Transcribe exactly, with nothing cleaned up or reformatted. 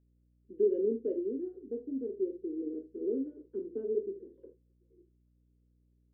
Durant un període va compartir estudi a Barcelona amb Pablo Picasso.